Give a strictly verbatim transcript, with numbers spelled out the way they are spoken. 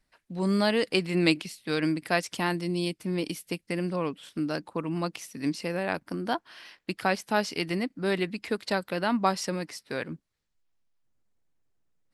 Bunları edinmek istiyorum. Birkaç kendi niyetim ve isteklerim doğrultusunda korunmak istediğim şeyler hakkında birkaç taş edinip böyle bir kök çakradan başlamak istiyorum.